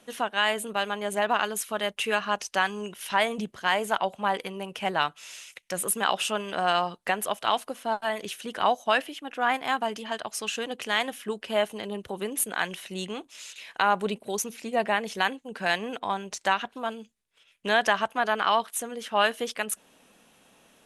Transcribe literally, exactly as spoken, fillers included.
verreisen, weil man ja selber alles vor der Tür hat, dann fallen die Preise auch mal in den Keller. Das ist mir auch schon äh, ganz oft aufgefallen. Ich fliege auch häufig mit Ryanair, weil die halt auch so schöne kleine Flughäfen in den Provinzen anfliegen, äh, wo die großen Flieger gar nicht landen können. Und da hat man, ne, da hat man dann auch ziemlich häufig ganz